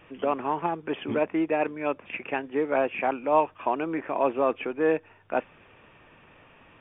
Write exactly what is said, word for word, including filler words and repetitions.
زندان‌ها هم به صورتی در میاد شکنجه و شلاق. خانمی که آزاد شده